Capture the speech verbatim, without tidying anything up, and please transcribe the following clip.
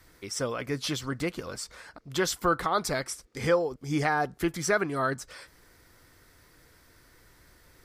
So, like, it's just ridiculous. Just for context, Hill, he had fifty-seven yards.